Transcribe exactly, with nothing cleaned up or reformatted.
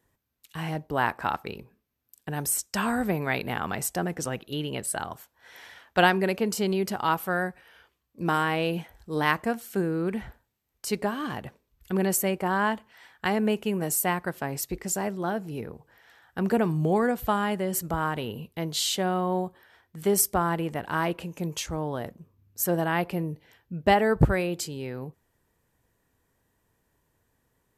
I had black coffee and I'm starving right now. My stomach is like eating itself. But I'm going to continue to offer my lack of food to God. I'm going to say, God, I am making this sacrifice because I love you. I'm going to mortify this body and show this body that I can control it so that I can better pray to you